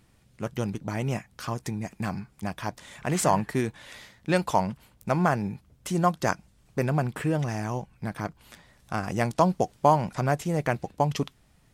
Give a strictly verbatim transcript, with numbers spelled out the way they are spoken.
รถยนต์บิ๊กไบค์เนี่ยเขาจึงแนะนำนะครับอันที่สองคือเรื่องของน้ำมันที่นอกจากเป็นน้ำมันเครื่องแล้วนะครับยังต้องปกป้องทำหน้าที่ในการปกป้องชุด